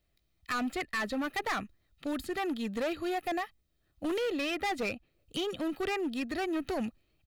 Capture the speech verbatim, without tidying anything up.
ᱟᱢ ᱪᱮᱫ ᱟᱸᱡᱚᱢ ᱟᱠᱟᱫᱟᱢ ᱯᱩᱲᱥᱤ ᱨᱮᱱ ᱜᱤᱫᱽᱨᱟᱹᱭ ᱦᱩᱭ ᱟᱠᱟᱱᱟ ? ᱩᱱᱤᱭ ᱞᱟᱹᱭ ᱮᱫᱟ ᱡᱮ ᱤᱧ ᱩᱱᱠᱩ ᱨᱮᱱ ᱜᱤᱫᱽᱨᱟᱹ ᱧᱩᱛᱩᱢ